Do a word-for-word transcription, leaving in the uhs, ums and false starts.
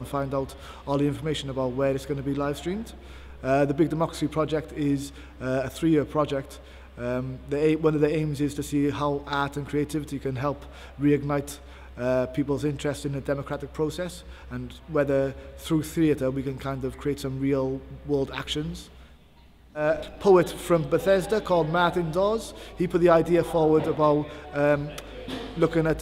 find out all the information about where it's going to be live streamed. Uh, the Big Democracy Project is uh, a three-year project. Um, the, one of the aims is to see how art and creativity can help reignite uh, people's interest in the democratic process, and whether through theatre we can kind of create some real world actions. A poet from Bethesda called Martin Dawes, he put the idea forward about um, looking at